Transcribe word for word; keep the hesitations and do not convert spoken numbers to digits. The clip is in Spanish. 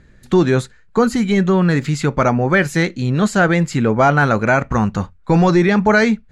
estudios, consiguiendo un edificio para moverse y no saben si lo van a lograr pronto. Como dirían por ahí,